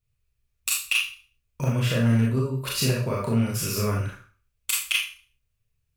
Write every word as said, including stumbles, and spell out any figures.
Omushana nigwo gukukira kwaka omu nsi zoona.